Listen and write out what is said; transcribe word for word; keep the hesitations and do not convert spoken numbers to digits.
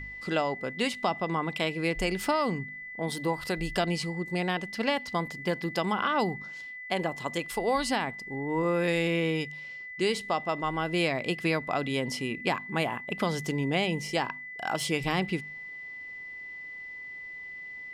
gelopen. Dus papa en mama kregen weer telefoon. Onze dochter die kan niet zo goed meer naar de toilet, want dat doet allemaal auw. En dat had ik veroorzaakt. Oei. Dus papa en mama weer. Ik weer op audiëntie. Ja, maar ja, ik was het er niet mee eens. Ja, als je een geheimpje